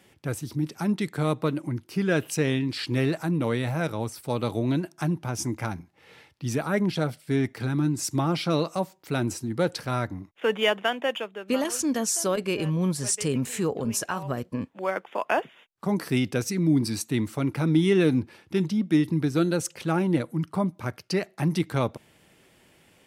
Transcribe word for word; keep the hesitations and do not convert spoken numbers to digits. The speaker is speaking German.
das sich mit Antikörpern und Killerzellen schnell an neue Herausforderungen anpassen kann. Diese Eigenschaft will Clemence Marshall auf Pflanzen übertragen. Wir lassen das Säugeimmunsystem für uns arbeiten. Konkret das Immunsystem von Kamelen, denn die bilden besonders kleine und kompakte Antikörper.